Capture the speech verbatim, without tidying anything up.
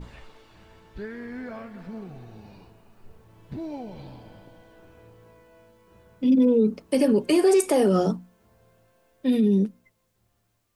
Tianfu.うん。え、でも映画自体は、うん。